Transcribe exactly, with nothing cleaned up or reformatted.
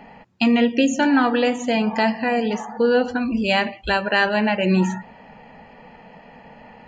En el piso noble se encaja el escudo familiar labrado en arenisca.